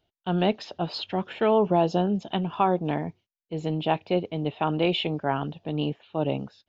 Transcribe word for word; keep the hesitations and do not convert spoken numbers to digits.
A mix of structural resins and hardener is injected into foundation ground beneath footings.